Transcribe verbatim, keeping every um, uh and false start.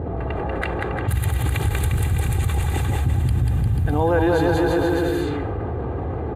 And all that is is, is, is, is